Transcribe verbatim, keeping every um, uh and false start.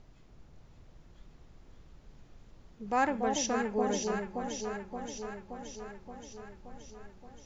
бар в большом городе.